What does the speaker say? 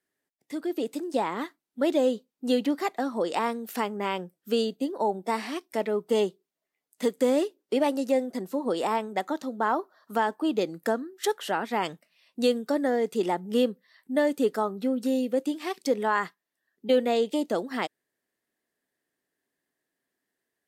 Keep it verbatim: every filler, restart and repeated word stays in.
Thưa quý vị thính giả, mới đây, nhiều du khách ở Hội An phàn nàn vì tiếng ồn ca hát karaoke. Thực tế, Ủy ban Nhân dân thành phố Hội An đã có thông báo và quy định cấm rất rõ ràng, nhưng có nơi thì làm nghiêm, nơi thì còn du di với tiếng hát trên loa. Điều này gây tổn hại